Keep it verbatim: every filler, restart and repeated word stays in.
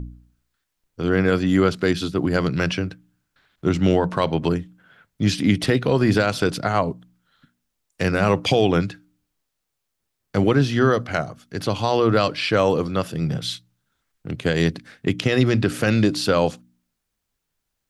Are there any other U S bases that we haven't mentioned? There's more probably. You, you take all these assets out and out of Poland, and what does Europe have? It's a hollowed out shell of nothingness. Okay, it, it can't even defend itself